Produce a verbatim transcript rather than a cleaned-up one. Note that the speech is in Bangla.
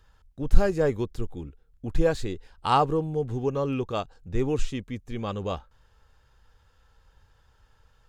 কোথায় যায় গোত্রকূল, উঠে আসে আব্রহ্মভুবনল্লোকা দেবর্ষি পিতৃমানুবাঃ